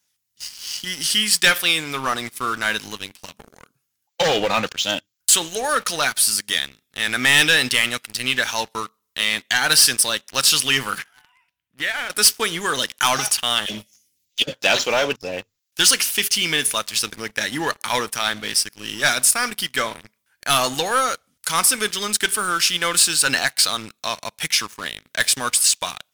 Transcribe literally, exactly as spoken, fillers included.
he he's definitely in the running for Night of the Living Club award. Oh, one hundred percent. So Laura collapses again, and Amanda and Daniel continue to help her, and Addison's like, let's just leave her. Yeah, at this point, you were, like, out of time. Yeah, that's like, what I would say. There's, like, fifteen minutes left or something like that. You were out of time, basically. Yeah, it's time to keep going. Uh, Laura, constant vigilance, good for her. She notices an X on a, a picture frame. X marks the spot.